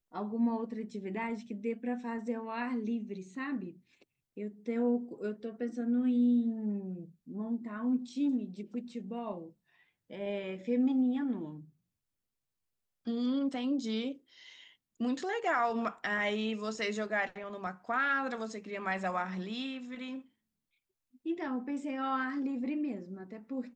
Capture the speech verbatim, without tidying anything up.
alguma outra atividade que dê para fazer ao ar livre, sabe? Eu tô, eu tô pensando em montar um time de futebol é, feminino. Hum, entendi. Muito legal. Ma- Aí vocês jogariam numa quadra, você queria mais ao ar livre? Então, eu pensei ao ar livre mesmo, até porque